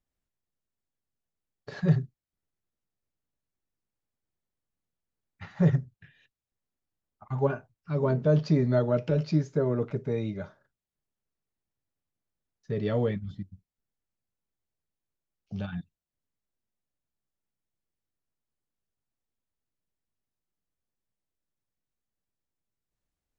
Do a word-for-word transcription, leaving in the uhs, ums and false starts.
Agua- aguanta el chisme, aguanta el chiste o lo que te diga. Sería bueno, sí. Dale.